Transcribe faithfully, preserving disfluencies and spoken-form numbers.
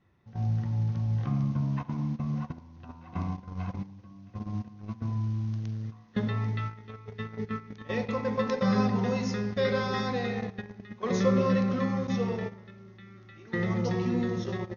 E come potevamo noi sperare, col suo amore incluso, in un mondo chiuso.